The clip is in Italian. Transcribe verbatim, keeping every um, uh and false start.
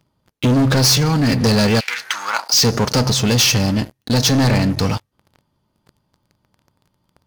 In occasione della riapertura si è portata sulle scene la Cenerentola.